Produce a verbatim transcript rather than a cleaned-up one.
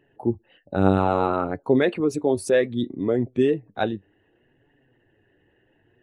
Ah, como é que você consegue manter ali